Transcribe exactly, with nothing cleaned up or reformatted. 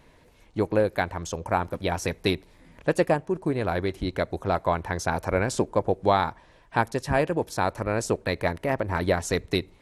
ยกเลิกการทำสงครามกับยาเสพติดและจากการพูดคุยในหลายเวทีกับบุคลากรทางสาธารณสุขก็พบว่าหากจะใช้ระบบสาธารณสุขในการแก้ปัญหายาเสพติด